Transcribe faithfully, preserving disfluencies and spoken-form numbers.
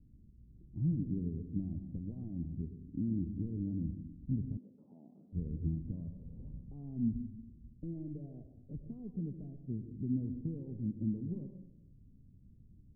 Mm, really, it's nice. The wine's just mm, really yummy. Almost like a car. Really nice car. Um, and uh, aside from the fact that the no frills and, and the look,